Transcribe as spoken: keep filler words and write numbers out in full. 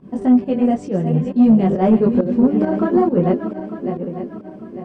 Pasan generaciones y un arraigo profundo con la abuela.